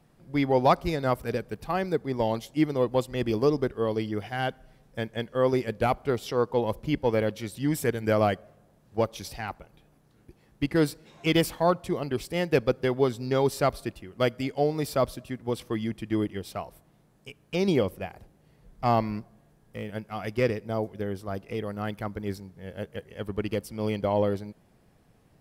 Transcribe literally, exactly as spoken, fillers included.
we were lucky enough that at the time that we launched, even though it was maybe a little bit early, you had an, an early adopter circle of people that had just used it and they're like, what just happened? Because it is hard to understand that, but there was no substitute. Like the only substitute was for you to do it yourself. I, any of that. Um, and, and I get it. Now there's like eight or nine companies and uh, everybody gets a million dollars. And